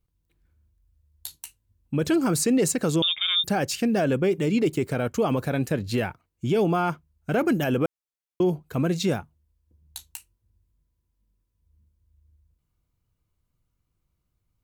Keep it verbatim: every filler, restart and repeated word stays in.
Mutum hamsin ne suka zo ta a cikin ɗalibai ɗari da ke karatu a makarantar jiya. Yau ma rabin ɗalibai zo kamar jiya.